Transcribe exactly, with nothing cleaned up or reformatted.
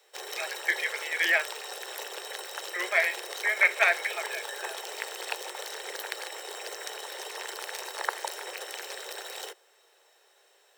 มาถึงจุดวันนี้หรือยังรู้ไหมเรื่องนั้นกลายเป็นข่าวใหญ่ไปแล้ว